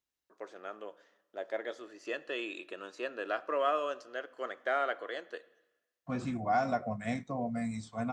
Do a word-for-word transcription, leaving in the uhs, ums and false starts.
proporcionando la carga suficiente y, y que no enciende. ¿La has probado encender conectada a la corriente? Pues igual la conecto, men, y suena